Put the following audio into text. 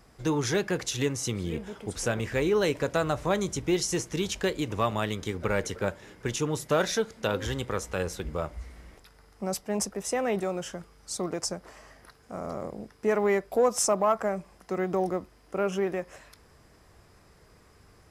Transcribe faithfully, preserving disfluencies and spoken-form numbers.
Да уже как член семьи. У пса Михаила и кота Нафани теперь сестричка и два маленьких братика. Причем у старших также непростая судьба. У нас, в принципе, все найденыши с улицы. Первые кот, собака, которые долго прожили.